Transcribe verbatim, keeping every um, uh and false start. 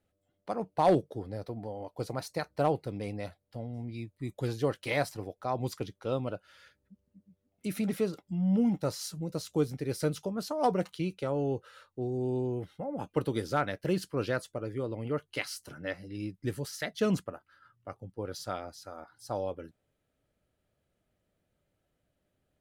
para o palco, né? Uma coisa mais teatral também, né? Então, e, e coisas de orquestra, vocal, música de câmara. Enfim, ele fez muitas, muitas coisas interessantes, como essa obra aqui, que é o, o vamos portuguesar, né? Três projetos para violão e orquestra, né? Ele levou sete anos para para compor essa, essa, essa obra.